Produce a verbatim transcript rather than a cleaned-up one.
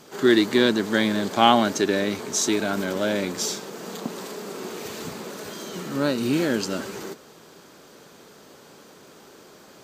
Pretty good. They're bringing in pollen today. You can see it on their legs. Right here is the